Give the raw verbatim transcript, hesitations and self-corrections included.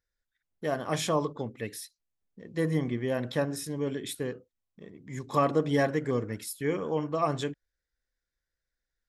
Yani aşağılık kompleksi. E, Dediğim gibi yani kendisini böyle işte e, yukarıda bir yerde görmek istiyor. Onu da ancak